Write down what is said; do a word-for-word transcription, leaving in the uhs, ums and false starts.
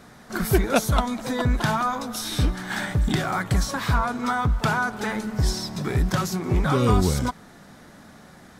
Could feel something else. Yeah, I guess I had my bad days, but it doesn't mean I lost my